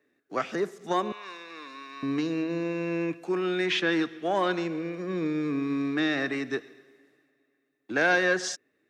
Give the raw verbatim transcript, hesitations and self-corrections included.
وحفظا من كل شيطان مارد لا يستطيع